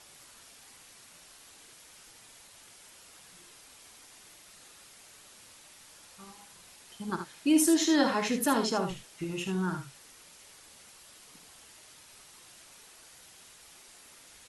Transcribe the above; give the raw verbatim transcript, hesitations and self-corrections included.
天呐，意思是还是在校学生啊？